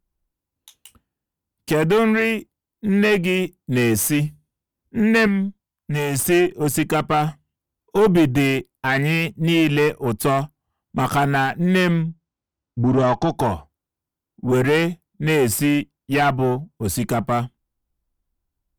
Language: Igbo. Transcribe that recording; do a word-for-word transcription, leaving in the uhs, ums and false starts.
Kedu nri nne gị na-esi? Nne m na-esi osikapa. Obi dị anyị niile ụtọ maka na nne m gburu ọkụkọ were na-esi ya bụ osikapa.